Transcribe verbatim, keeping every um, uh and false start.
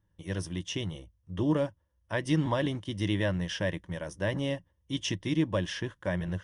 и развлечений, дура, один маленький деревянный шарик мироздания и четыре больших каменных